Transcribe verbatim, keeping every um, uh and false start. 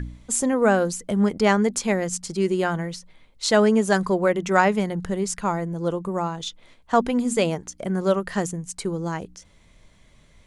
Wilson arose and went down the terrace to do the honors, showing his uncle where to drive in and put his car in the little garage, helping his aunt and the little cousins to alight.